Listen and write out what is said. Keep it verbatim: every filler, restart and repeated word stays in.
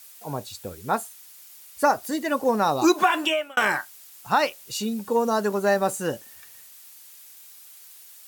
お待ちしております。さあ、続いてのコーナーは、ウーパンゲーム。はい、新コーナーでございます。